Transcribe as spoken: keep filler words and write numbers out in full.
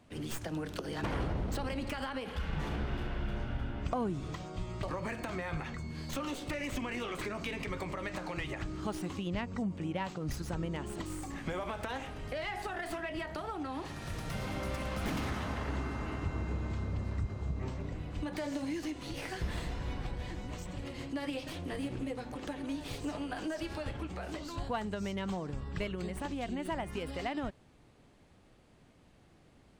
Billy está muerto de hambre. ¡Sobre mi cadáver! Hoy. Roberta me ama. Son usted y su marido los que no quieren que me comprometa con ella. Josefina cumplirá con sus amenazas. ¿Me va a matar? Eso resolvería todo, ¿no? Maté al novio de mi hija. Nadie, nadie me va a culpar a mí. No, na, nadie puede culparme. No. Cuando me enamoro, de lunes a viernes a las diez de la noche.